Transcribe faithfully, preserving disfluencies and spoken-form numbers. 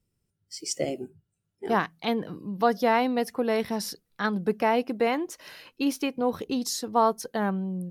systemen. Ja. ja, en wat jij met collega's aan het bekijken bent, is dit nog iets wat um,